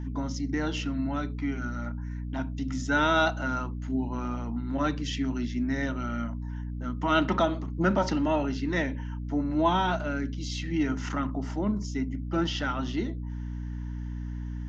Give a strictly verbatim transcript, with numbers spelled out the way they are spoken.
Je considère chez moi que euh, la pizza, euh, pour euh, moi qui suis originaire, euh, euh, en tout cas, même pas seulement originaire, pour moi euh, qui suis euh, francophone, c'est du pain chargé.